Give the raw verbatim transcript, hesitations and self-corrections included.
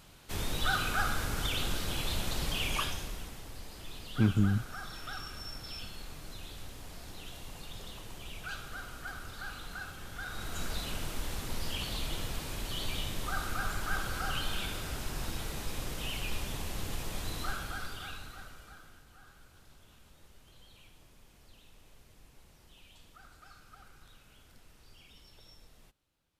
Ujú.